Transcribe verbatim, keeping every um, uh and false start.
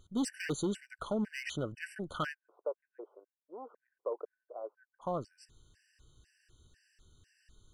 This is a culmination of different kinds of speculation, usually spoken as causes.